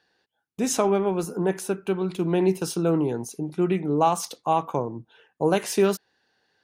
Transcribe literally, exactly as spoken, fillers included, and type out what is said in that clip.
This, however, was unacceptable to many Thessalonians, including the last archon, Alexios.